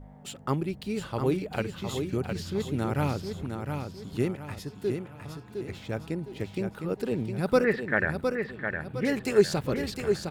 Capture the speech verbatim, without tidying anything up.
سُہ امریکی ہوٲیی اڈٕچہِ سیکورٹی سۭتۍ ناراض ناراض ییٚمۍ اسہِ تہٕ ایشیا کٮ۪ن چیکنگ خٲطرٕ نیبر ٲسۍ کڑان ییٚلہ تہِ أسۍ سفر ٲسۍ